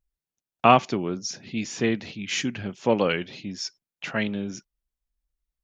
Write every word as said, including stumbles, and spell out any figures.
Afterwards, he said he should have followed his trainer's